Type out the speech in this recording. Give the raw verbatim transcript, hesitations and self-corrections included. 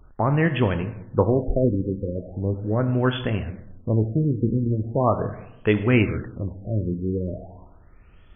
On their joining, the whole party resolved to make one more stand, and as soon as the Indians saw this, they wavered and finally drew off.